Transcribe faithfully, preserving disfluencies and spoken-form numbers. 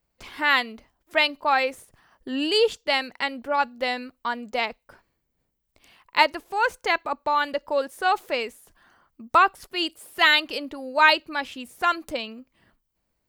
hand, Francois leashed them and brought them on deck. At the first step upon the cold surface, Buck's feet sank into white mushy something,